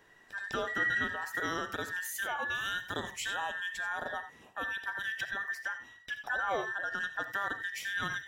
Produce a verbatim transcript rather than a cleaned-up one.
Tentunya master transmisial introduzione chiara, ogni pomeriggio abbiamo questa piccola ora di riportare vicino